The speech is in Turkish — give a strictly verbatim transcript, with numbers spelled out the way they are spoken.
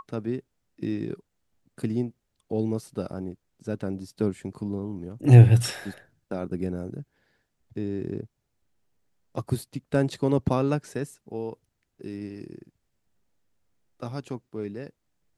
tabii e, clean olması da hani zaten distortion kullanılmıyor. Evet. Distortion'larda genelde. E, Akustikten çıkan o parlak ses o e, daha çok böyle